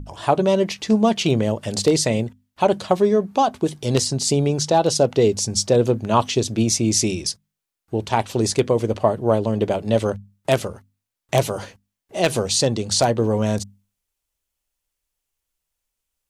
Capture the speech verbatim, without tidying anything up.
how to manage too much email and stay sane, how to cover your butt with innocent-seeming status updates instead of obnoxious B C Cs. We'll tactfully skip over the part where I learned about never, ever, ever, ever sending cyber romance